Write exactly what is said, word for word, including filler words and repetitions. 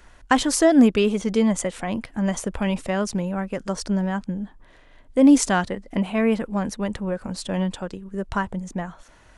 "I shall certainly be here to dinner," said Frank, "unless the pony fails me or I get lost on the mountain." Then he started, and Harriet at once went to work on Stone and Toddy with a pipe in his mouth.